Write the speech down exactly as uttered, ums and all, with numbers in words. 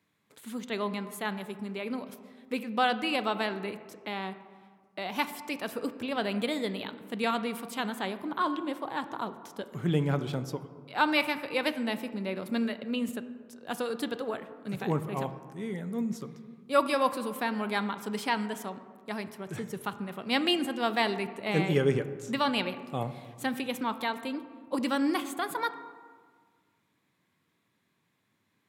för första gången sen jag fick min diagnos. Vilket bara det var väldigt eh, eh, häftigt att få uppleva den grejen igen. För jag hade ju fått känna så här, jag kommer aldrig mer få äta allt. Typ. Och hur länge hade du känt så? Ja, men jag, kanske, jag vet inte när jag fick min diagnos, men minst ett, alltså typ ett år ungefär. Ett år, liksom. Ja, det är ändå en stund. Jag, jag var också så fem år gammal, så det kändes som, jag har inte varit tidsuppfattning därifrån, men jag minns att det var väldigt... Eh, en evighet. Det var en evighet. Ja. Sen fick jag smaka allting, och det var nästan som att